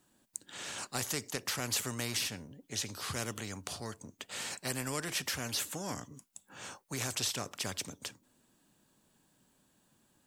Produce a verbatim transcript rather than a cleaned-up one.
I think that transformation is incredibly important. And in order to transform, we have to stop judgment.